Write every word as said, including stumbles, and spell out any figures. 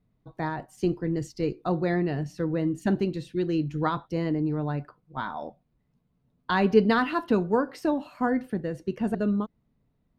that synchronistic awareness, or when something just really dropped in and you were like, wow, I did not have to work so hard for this because of the